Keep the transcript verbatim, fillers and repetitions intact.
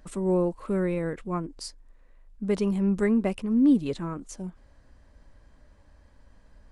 of a royal courier at once, bidding him bring back an immediate answer.